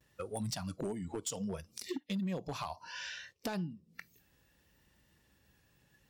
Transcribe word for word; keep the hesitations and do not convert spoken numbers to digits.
呃，我们讲的国语或中文，诶，没有不好，但